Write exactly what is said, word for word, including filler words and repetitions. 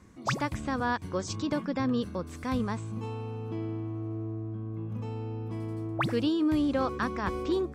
下草は五色ドクダミを使います。クリーム色、赤、ピンク